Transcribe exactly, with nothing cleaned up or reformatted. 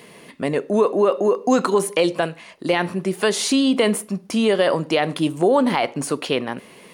Meine Ur-Ur-Ur-Urgroßeltern lernten die verschiedensten Tiere und deren Gewohnheiten so kennen.